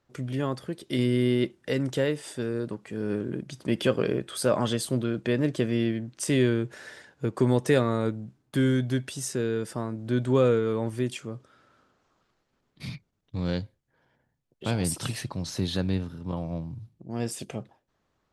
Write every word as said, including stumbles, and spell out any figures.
publié un truc et N K F, euh, donc euh, le beatmaker et tout ça, ingé son de P N L, qui avait, tu sais, euh, euh, commenté un deux, deux pistes, euh, enfin deux doigts euh, en V, tu vois. Ouais. Ouais, Genre, mais le truc, c'est c'est qu'on sait jamais vraiment. ouais, c'est pas.